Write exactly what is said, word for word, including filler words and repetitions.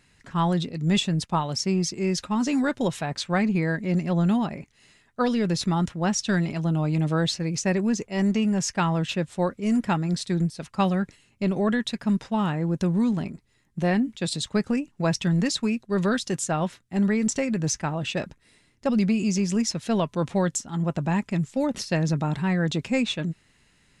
college admissions policies is causing ripple effects right here in Illinois. Earlier this month, Western Illinois University said it was ending a scholarship for incoming students of color in order to comply with the ruling. Then, just as quickly, Western this week reversed itself and reinstated the scholarship. W B E Z's Lisa Phillip reports on what the back and forth says about higher education.